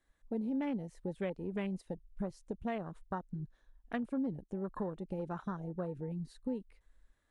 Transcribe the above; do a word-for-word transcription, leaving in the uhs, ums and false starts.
When Jimenez was ready, Rainsford pressed the play-off button, and for a minute the recorder gave a high, wavering squeak.